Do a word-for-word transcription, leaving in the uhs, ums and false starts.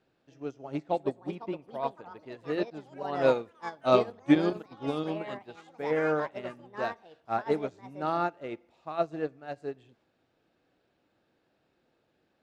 was one, he's called the weeping prophet because his is one of, of doom, gloom, and despair, and uh, uh, it was not a positive message.